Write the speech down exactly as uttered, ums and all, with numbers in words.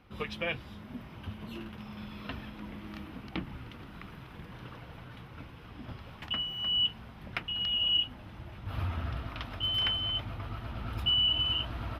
Quick spin.